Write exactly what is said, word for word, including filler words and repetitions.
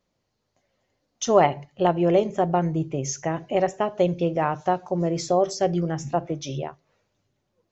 Cioè, la violenza banditesca era stata impiegata come risorsa di una strategia.